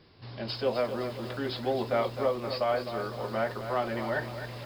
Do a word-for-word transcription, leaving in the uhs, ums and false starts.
and still have room for the Crucible without rubbing the sides or, or back or front anywhere.